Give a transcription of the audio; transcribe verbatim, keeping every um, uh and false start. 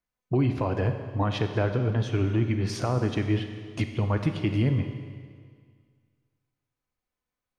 Bu ifade manşetlerde öne sürüldüğü gibi sadece bir diplomatik hediye mi?